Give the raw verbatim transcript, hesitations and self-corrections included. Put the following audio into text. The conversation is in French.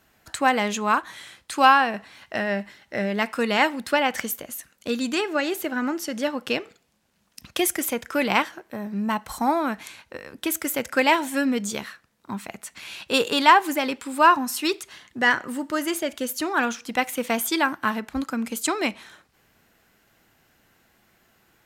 toi la joie, toi euh, euh, euh, la colère ou toi la tristesse. Et l'idée, vous voyez, c'est vraiment de se dire, ok, qu'est-ce que cette colère euh, m'apprend, euh, qu'est-ce que cette colère veut me dire en fait. Et, et là, vous allez pouvoir ensuite ben, vous poser cette question. Alors, je ne vous dis pas que c'est facile hein, à répondre comme question, mais